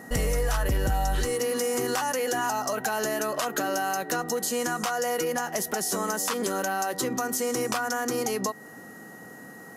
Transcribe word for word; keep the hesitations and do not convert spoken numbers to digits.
Orcalero, orcala, cappuccina, ballerina, espresso una signora, cimpanzini, bananini, bo